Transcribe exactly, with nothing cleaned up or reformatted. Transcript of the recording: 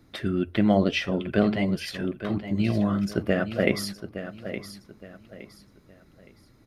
to demolish old buildings, to build new ones at their place.